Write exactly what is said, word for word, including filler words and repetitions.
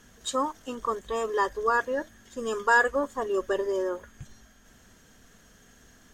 Luchó en contra de Black Warrior, sin embargo salió perdedor.